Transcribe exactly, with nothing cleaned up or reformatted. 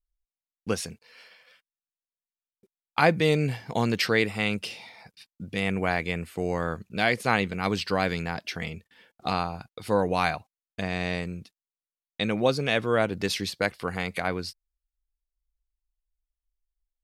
listen, I've been on the Trade Hank bandwagon for, no, it's not even, I was driving that train uh, for a while. And and it wasn't ever out of disrespect for Hank. I was